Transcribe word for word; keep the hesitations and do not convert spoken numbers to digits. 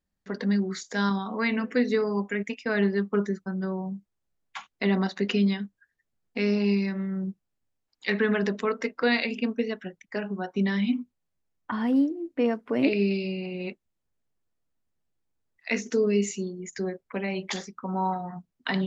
deporte me gustaba? Bueno, pues yo practiqué varios deportes cuando era más pequeña. Em, el primer deporte con el que empecé a practicar fue patinaje. Ay, vea pues. Eh, Estuve, sí, estuve por ahí casi como año